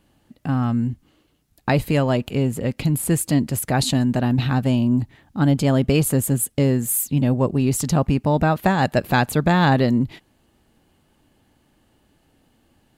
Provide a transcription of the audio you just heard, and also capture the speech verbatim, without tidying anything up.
um, I feel like is a consistent discussion that I'm having on a daily basis is, is, you know, what we used to tell people about fat, that fats are bad. And